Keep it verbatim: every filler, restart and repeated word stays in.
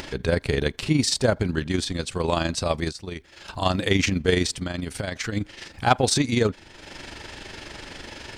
a decade, a key step in reducing its reliance, obviously, on Asian-based manufacturing. Apple C E O